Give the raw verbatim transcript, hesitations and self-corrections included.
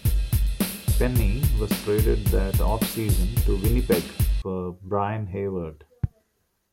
Penny was traded that off-season to Winnipeg for Brian Hayward.